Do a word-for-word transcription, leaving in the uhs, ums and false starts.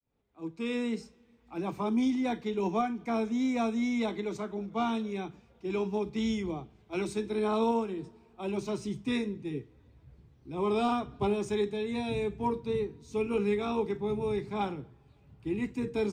A ustedes, a la familia que los banca día a día, que los acompaña, que los motiva, a los entrenadores, a los asistentes. La verdad, para la Secretaría de Deporte son los legados que podemos dejar, que en este tercer